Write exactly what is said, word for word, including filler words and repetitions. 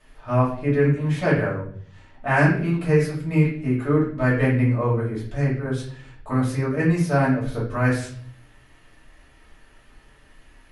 half hidden in shadow, and in case of need he could, by bending over his papers, conceal any sign of surprise